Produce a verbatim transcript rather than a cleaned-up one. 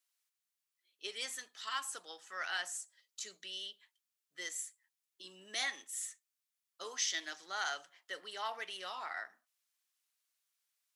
It isn't possible for us to be this immense ocean of love that we already are.